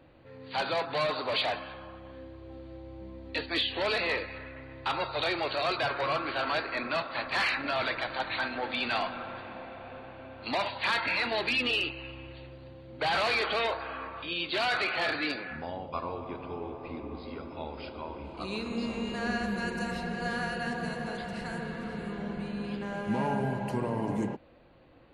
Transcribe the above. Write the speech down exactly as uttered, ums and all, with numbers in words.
فضا باز باشد. اسمش صلحه، اما خدای متعال در قرآن میفرماید انا فتحنا لک فتحا مبینا. ما فتح مبینی برای تو ایجاد کردیم، ما برای تو پیروزی آشکاری. انا فتحنا لک فتحا مبینا، ما تو را